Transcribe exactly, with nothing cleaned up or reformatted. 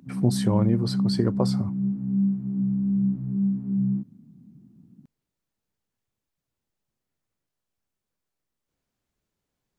funcione e você consiga passar.